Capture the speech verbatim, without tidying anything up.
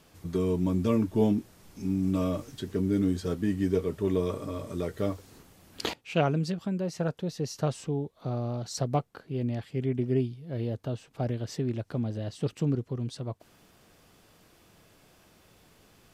د مندن قوم چې کوم دینو حسابيږي د ټوله علاقه. شاه عالم زیب خان د سره تاسو سبق یعنی اخیری ډیګری یا تاسو فارغ شوي لکه مزه سر څومره پوروم سبق